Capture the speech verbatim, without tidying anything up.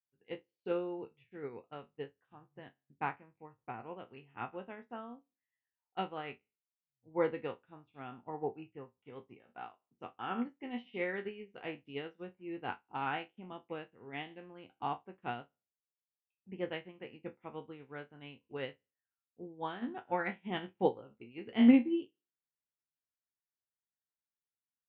It's so true of this constant back and forth battle that we have with ourselves of, like, where the guilt comes from or what we feel guilty about. So I'm just gonna share these ideas with you that I came up with randomly off the cuff because I think that you could probably resonate with one or a handful of these and maybe